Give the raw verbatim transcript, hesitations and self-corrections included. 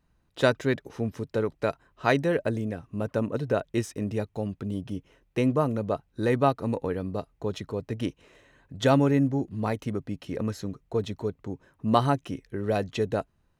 ꯆꯥꯇ꯭ꯔꯦꯠ ꯍꯨꯝꯐꯨ ꯇꯔꯨꯛꯇ ꯍꯥꯏꯗꯔ ꯑꯂꯤꯅ ꯃꯇꯝ ꯑꯗꯨꯗ ꯏꯁꯠ ꯏꯟꯗꯤꯌꯥ ꯀꯝꯄꯅꯤꯒꯤ ꯇꯦꯡꯕꯥꯡꯅꯕ ꯂꯩꯕꯥꯛ ꯑꯃ ꯑꯣꯏꯔꯝꯕ ꯀꯣझꯤꯀꯣꯗꯇꯒꯤ ꯖꯥꯃꯣꯔꯤꯟꯕꯨ ꯃꯥꯏꯊꯤꯕ ꯄꯤꯈꯤ ꯑꯃꯁꯨꯡ ꯀꯣꯓꯤꯀꯣꯗꯄꯨ ꯃꯍꯥꯛꯀꯤ ꯔꯥꯖ꯭ꯌꯗ